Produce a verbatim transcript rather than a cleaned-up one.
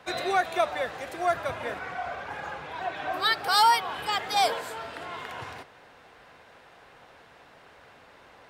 Get to work up here. Get to work up here. Come on, Colin. You got this.